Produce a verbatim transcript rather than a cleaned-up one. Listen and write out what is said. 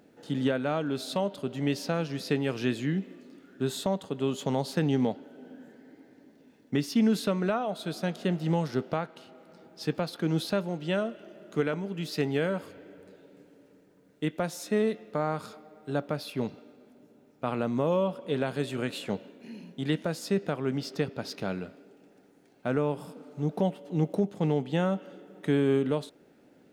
qu'il y a là le centre du message du Seigneur Jésus, le centre de son enseignement. Mais si nous sommes là en ce cinquième dimanche de Pâques, c'est parce que nous savons bien que l'amour du Seigneur est passé par la passion, par la mort et la résurrection. Il est passé par le mystère pascal. Alors, nous, comp- nous comprenons bien que lorsque